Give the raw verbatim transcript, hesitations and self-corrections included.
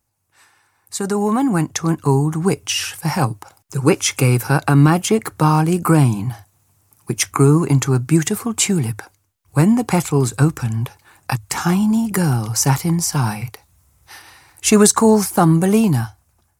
So the woman went to an old witch for help. The witch gave her a magic barley grain, which grew into a beautiful tulip. When the petals opened, a tiny girl sat inside. She was called Thumbelina,